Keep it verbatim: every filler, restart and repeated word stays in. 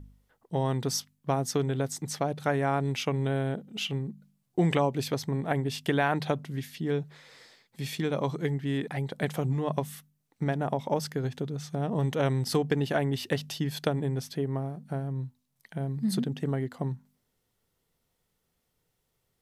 Und das war so in den letzten zwei, drei Jahren schon, äh, schon unglaublich, was man eigentlich gelernt hat, wie viel, wie viel da auch irgendwie einfach nur auf Männer auch ausgerichtet ist. Ja? Und ähm, so bin ich eigentlich echt tief dann in das Thema, ähm, ähm, mhm. zu dem Thema gekommen.